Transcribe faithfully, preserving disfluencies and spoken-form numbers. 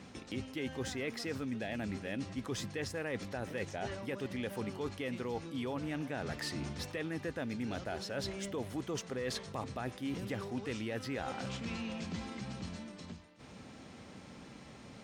και είκοσι έξι εβδομήντα ένα μηδέν είκοσι τέσσερα επτά δέκα για το τηλεφωνικό κέντρο Ionian Galaxy. Στέλνετε τα μηνύματά σας στο βουτοσπρες παπάκι γιαχού τελεία τζι άρ.